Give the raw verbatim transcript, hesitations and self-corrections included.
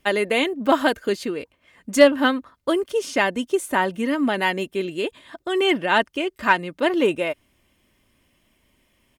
والدین بہت خوش ہوئے جب ہم ان کی شادی کی سالگرہ منانے کے لیے انہیں رات کے کھانے پر لے گئے۔